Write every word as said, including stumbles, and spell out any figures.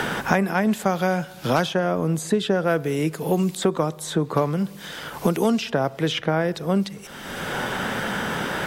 Ein einfacher, rascher und sicherer Weg, um zu Gott zu kommen und Unsterblichkeit und